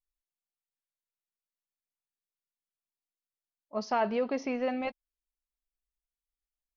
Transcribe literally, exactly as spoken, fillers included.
और शादियों के सीजन में